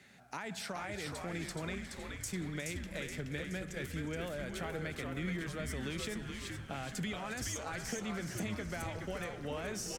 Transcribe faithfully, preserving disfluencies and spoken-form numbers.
I tried in twenty twenty to make a commitment, if you will, uh, try to make a New Year's resolution. Uh, to be honest, I couldn't even think about what it was.